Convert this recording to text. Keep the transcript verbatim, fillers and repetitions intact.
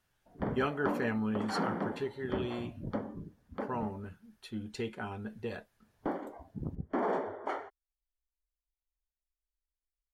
Younger families are particularly prone to take on debt.